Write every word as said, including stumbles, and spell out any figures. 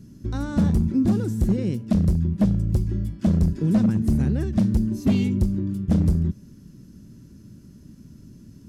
Ah, no lo sé. ¿Una manzana? Sí.